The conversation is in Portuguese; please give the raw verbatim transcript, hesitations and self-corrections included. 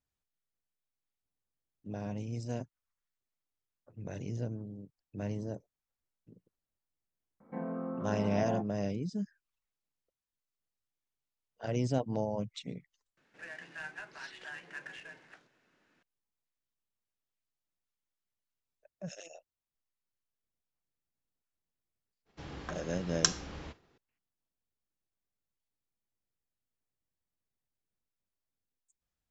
Marisa, Marisa, Marisa, Maiara, Maraísa? Marisa Monte. É verdade.